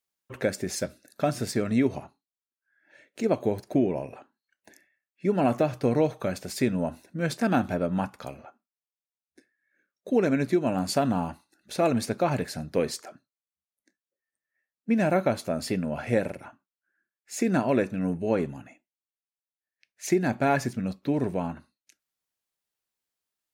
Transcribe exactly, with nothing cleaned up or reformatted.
Podcastissa kanssasi on Juha. Kiva, kun olet kuulolla. Jumala tahtoo rohkaista sinua myös tämän päivän matkalla. Kuulemme nyt Jumalan sanaa psalmista kahdeksantoista. Minä rakastan sinua, Herra. Sinä olet minun voimani. Sinä pääsit minut turvaan